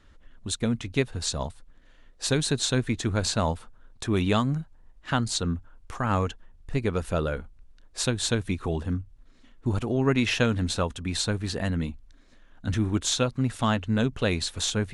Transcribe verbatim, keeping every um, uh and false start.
was going to give herself, so said Sophie to herself, to a young, handsome, proud pig of a fellow, so Sophie called him, who had already shown himself to be Sophie's enemy, and who would certainly find no place for Sophie